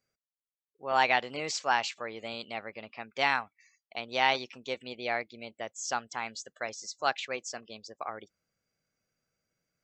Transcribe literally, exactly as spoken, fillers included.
Well, I got a news flash for you. They ain't never going to come down. And yeah, you can give me the argument that sometimes the prices fluctuate. Some games have already